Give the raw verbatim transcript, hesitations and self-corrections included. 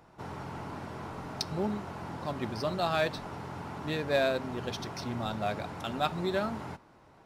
Nun kommt die Besonderheit. Wir werden die rechte Klimaanlage anmachen wieder.